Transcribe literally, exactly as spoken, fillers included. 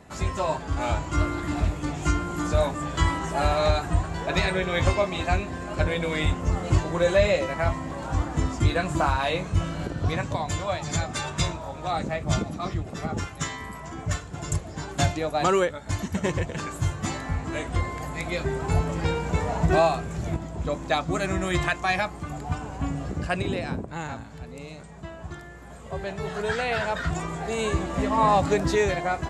ซิงโตอ่า so อ่าอันนี้อนุยนุยเขาก็มีทั้งอนุยนุยอูคูเลเล่นะครับมีทั้งสายมีทั้งกล่องด้วยนะครับซึ่งผมก็ใช้ของของเขาอยู่ครับแบบเดียวกันมาด้วย thank you ก็จบจากบูธอนุยนุยถัดไปครับคันนี้เลยอ่ะอันนี้ก็เป็นอูคูเลเล่นะครับที่ยี่ห้อขึ้นชื่อนะครับ